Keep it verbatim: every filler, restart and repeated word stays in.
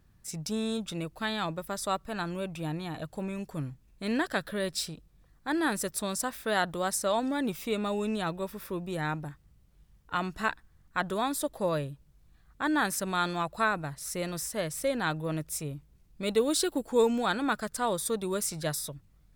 ti din dwene kwan a obefa so apena no aduane a ekominko no. Nna kakra achi, Anansi tonsa frɛ Adoa sɛ ɔmmra ne fie ma woni agorɔ foforo bi aba. Ampa, Adoa nso kɔe. Anansi ma no akwa aba, sɛ no sɛ sei na agorɔ no te. Mede wo hye kukuo mu a na makata wo so de wasigya so.